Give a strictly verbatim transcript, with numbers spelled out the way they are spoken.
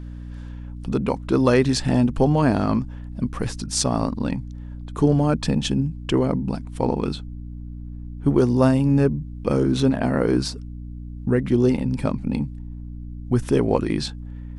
For the doctor laid his hand upon my arm and pressed it silently, to call my attention to our black followers, who were laying their bows and arrows regularly in company with their waddies,